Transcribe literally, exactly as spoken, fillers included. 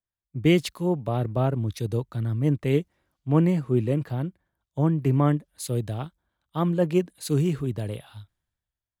ᱵᱮᱪ ᱠᱚ ᱵᱟᱨ ᱵᱟᱨ ᱢᱩᱪᱟᱹᱫᱚᱜ ᱠᱟᱱᱟ ᱢᱮᱱᱛᱮ ᱢᱚᱱᱮ ᱦᱩᱭ ᱞᱮᱱᱠᱷᱟᱱ ᱚᱱᱼᱰᱤᱢᱟᱱᱰ ᱥᱚᱭᱫᱟ ᱟᱢ ᱞᱟᱹᱜᱤᱫ ᱥᱩᱦᱤ ᱦᱩᱭ ᱫᱟᱲᱮᱭᱟᱜᱼᱟ ᱾